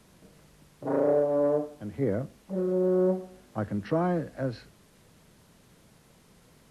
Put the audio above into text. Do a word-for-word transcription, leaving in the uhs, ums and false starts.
And here, I can try as